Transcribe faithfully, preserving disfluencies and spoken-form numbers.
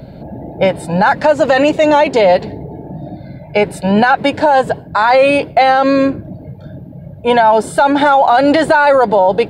It's not because of anything I did. It's not because I am, you know, somehow undesirable.